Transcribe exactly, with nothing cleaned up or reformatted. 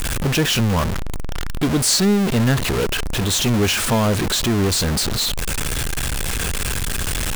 Objection one. It would seem inaccurate to distinguish five exterior senses.